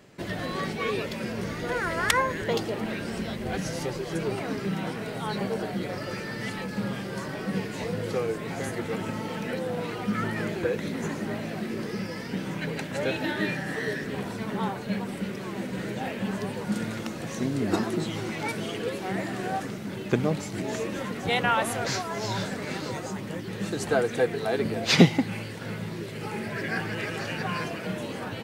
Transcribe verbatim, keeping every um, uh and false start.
Bacon. That's a sausage, isn't it? So, very good one. Veg. The nonsense. Yeah, no, I saw it before. Should have started taping late again.